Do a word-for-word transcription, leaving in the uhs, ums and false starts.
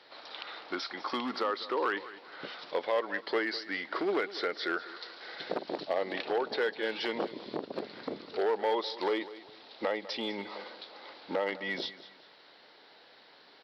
This concludes our story of how to replace the coolant sensor on the Ortec engine or most late nineteen nineties